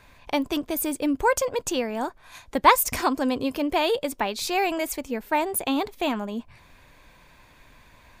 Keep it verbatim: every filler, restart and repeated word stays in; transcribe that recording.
and think this is important material, the best compliment you can pay is by sharing this with your friends and family.